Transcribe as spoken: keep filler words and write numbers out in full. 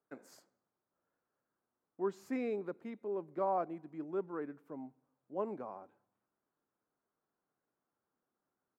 We're seeing the people of God need to be liberated from one God.